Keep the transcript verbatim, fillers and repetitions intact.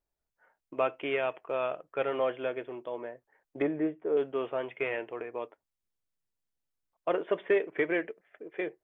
बाकी आपका करण औजला के सुनता हूँ मैं, दिलजीत दोसांझ के हैं थोड़े बहुत। और सबसे फेवरेट फे,